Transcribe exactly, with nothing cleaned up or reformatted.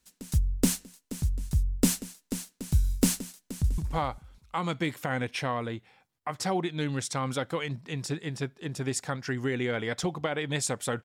I'm a big fan of Charlie. I've told it numerous times. I got in, into into into this country really early. I talk about it in this episode.